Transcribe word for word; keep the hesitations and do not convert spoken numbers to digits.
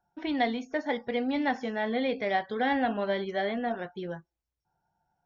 Finalistas al Premio Nacional de Literatura en la modalidad de narrativa.